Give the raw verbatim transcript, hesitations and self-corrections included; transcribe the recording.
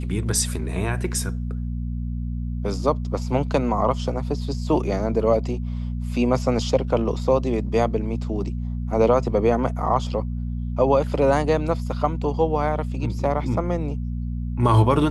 كبير، بس في النهاية هتكسب. بالظبط، بس ممكن ما اعرفش انافس في السوق. يعني انا دلوقتي في مثلا الشركة اللي قصادي بتبيع بالميت هودي، انا دلوقتي ببيع مية- عشرة. هو افرض انا جايب نفس خامته وهو هيعرف يجيب سعر احسن م- مني. ما هو برضو